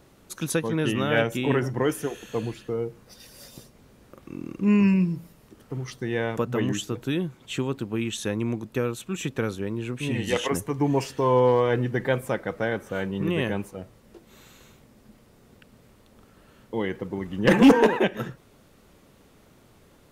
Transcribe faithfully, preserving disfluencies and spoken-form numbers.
Восклицательный Окей, знак. Я и... скорость бросил, потому что... Потому что я Потому боюсь. что ты? Чего ты боишься? Они могут тебя расплющить разве? Они же вообще не, я просто думал, что они до конца катаются, а они не, не. до конца. Ой, это было гениально.